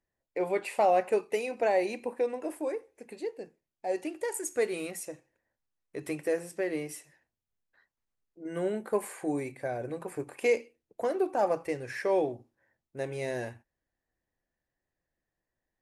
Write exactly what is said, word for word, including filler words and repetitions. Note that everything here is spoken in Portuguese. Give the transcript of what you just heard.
Eu vou te falar que eu tenho pra ir porque eu nunca fui, tu acredita? Aí eu tenho que ter essa experiência. Eu tenho que ter essa experiência. Nunca fui, cara, nunca fui. Porque quando eu tava tendo show na minha.